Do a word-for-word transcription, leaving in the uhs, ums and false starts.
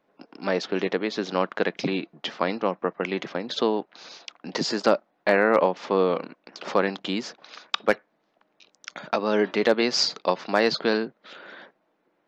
MySQL database is not correctly defined or properly defined. So this is the error of uh, foreign keys. But our database of MySQL